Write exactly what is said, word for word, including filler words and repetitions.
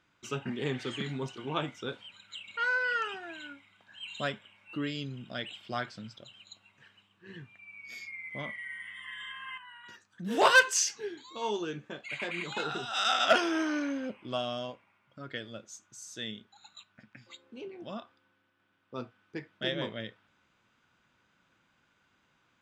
the second game, so people must have liked it. Like green, like flags and stuff. What? What? Hole in head and hole. Lol. Okay, let's see. What? Well, pick, pick wait, wait, wait.